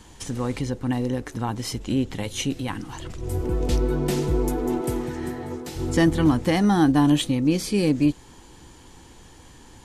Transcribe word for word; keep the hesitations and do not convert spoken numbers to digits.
Sa dvojke za ponedeljak dvadeset treći januar. Centralna tema današnje emisije je